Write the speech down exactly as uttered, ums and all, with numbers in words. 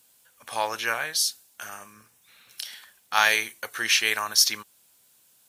apologize. Um, I appreciate honesty